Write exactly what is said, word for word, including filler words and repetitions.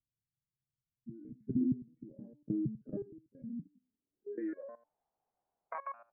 Return to our first target then. Zero.